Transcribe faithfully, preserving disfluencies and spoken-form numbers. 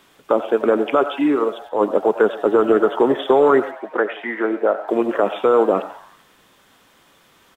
da Assembleia Legislativa, onde acontecem as reuniões das comissões, o prestígio aí da comunicação, da